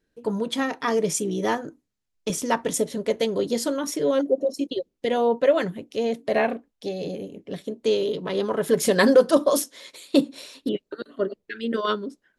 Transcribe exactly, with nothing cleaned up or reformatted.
con mucha agresividad, es la percepción que tengo. Y eso no ha sido algo positivo. Pero, pero bueno, hay que esperar que la gente vayamos reflexionando todos y, y por qué camino vamos.